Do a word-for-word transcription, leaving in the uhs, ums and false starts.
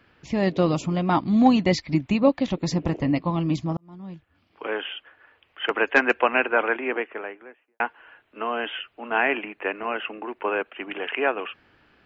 de todos, un lema muy descriptivo. ¿Qué es lo que se pretende con el mismo, don Manuel? Pues se pretende poner de relieve que la Iglesia no es una élite, no es un grupo de privilegiados,